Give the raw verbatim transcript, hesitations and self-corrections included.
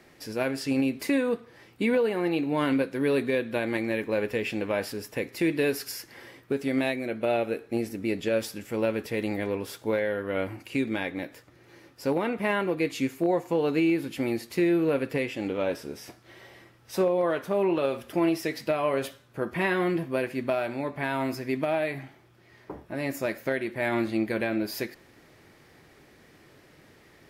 So obviously you need two. You really only need one, but the really good diamagnetic levitation devices take two discs with your magnet above that needs to be adjusted for levitating your little square uh, cube magnet. So one pound will get you four full of these, which means two levitation devices. So or a total of twenty-six dollars per pound, but if you buy more pounds, if you buy, I think it's like thirty pounds, you can go down to six.